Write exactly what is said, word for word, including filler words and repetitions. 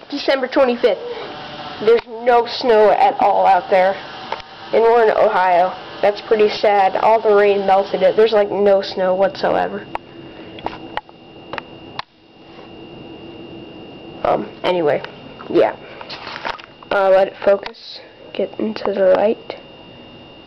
December twenty-fifth. There's no snow at all out there. And we're in Ohio. That's pretty sad. All the rain melted it. There's like no snow whatsoever. Um, anyway, yeah. Uh, let it focus. Get into the light.